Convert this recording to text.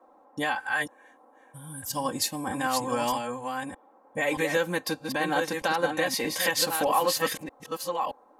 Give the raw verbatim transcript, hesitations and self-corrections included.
Ja, hij... oh, het zal wel iets van mij nou wel. Ja, ik weet zelf met het bijna totale desinteresse voor alles wat